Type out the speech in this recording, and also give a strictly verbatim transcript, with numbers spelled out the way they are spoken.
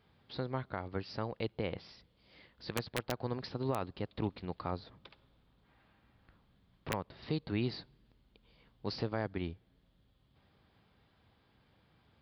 Opções marcar, versão E T S. Você vai suportar com o nome que está do lado, que é truque no caso. Pronto, feito isso, você vai abrir